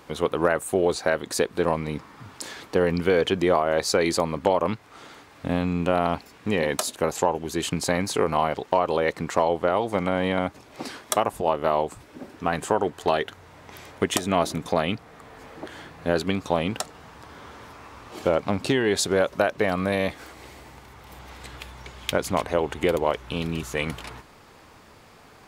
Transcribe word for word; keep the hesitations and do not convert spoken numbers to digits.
is what the RAV fours have, except they're on the they're inverted. The I O C's on the bottom, and uh, yeah, it's got a throttle position sensor, an idle, idle air control valve, and a uh, butterfly valve main throttle plate, which is nice and clean. It has been cleaned, but I'm curious about that down there. That's not held together by anything.